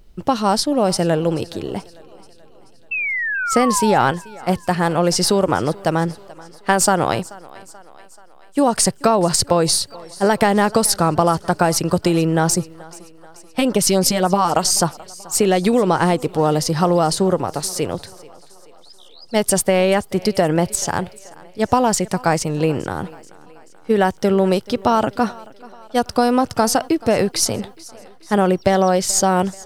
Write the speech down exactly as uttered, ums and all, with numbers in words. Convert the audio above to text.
pahaa suloiselle Lumikille. Sen sijaan, että hän olisi surmannut tämän, hän sanoi, juokse kauas pois, äläkä enää koskaan palaa takaisin kotilinnaasi. Henkesi on siellä vaarassa, sillä julma äitipuolesi haluaa surmata sinut. Metsästäjä jätti tytön metsään ja palasi takaisin linnaan. Hylätty Lumikki Parka jatkoi matkansa ype yksin. Hän oli peloissaan